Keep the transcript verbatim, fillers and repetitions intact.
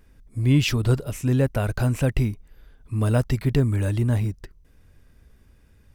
मी शोधत असलेल्या तारखांसाठी मला तिकिटं मिळाली नाहीत.